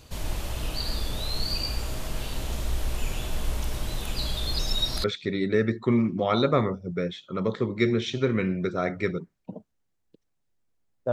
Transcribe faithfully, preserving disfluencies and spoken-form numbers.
بشكري اللي هي بتكون معلبة ما بحبهاش، انا بطلب الجبنة الشيدر من بتاع الجبن.